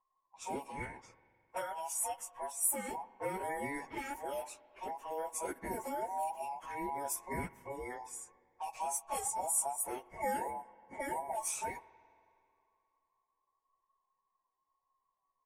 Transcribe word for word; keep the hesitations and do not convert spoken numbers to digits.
Sugar, thirty-six percent better average compared to other living previous workforce because businesses that grow, grow with shit.